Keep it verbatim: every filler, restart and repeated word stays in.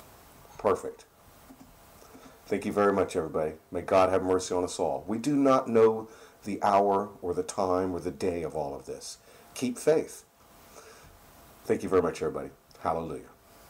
Perfect. Thank you very much, everybody. May God have mercy on us all. We do not know the hour or the time or the day of all of this. Keep faith. Thank you very much, everybody. Hallelujah.